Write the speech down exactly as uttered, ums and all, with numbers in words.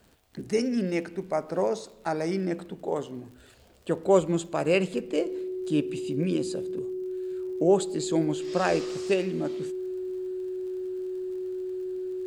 δεν είναι εκ του πατρός, αλλά είναι εκ του κόσμου. Και ο κόσμος παρέρχεται και οι επιθυμίες αυτού. Ώστις όμως πράει το θέλημα του